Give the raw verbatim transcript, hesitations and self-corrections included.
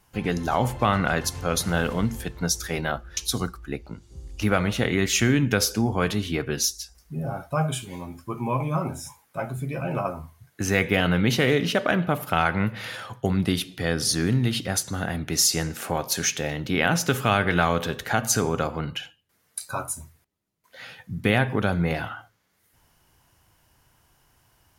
Laufbahn als Personal- und Fitnesstrainer zurückblicken. Lieber Michael, schön, dass du heute hier bist. Ja, danke schön und guten Morgen, Johannes. Danke für die Einladung. Sehr gerne. Michael, ich habe ein paar Fragen, um dich persönlich erstmal ein bisschen vorzustellen. Die erste Frage lautet: Katze oder Hund? Katze. Berg oder Meer?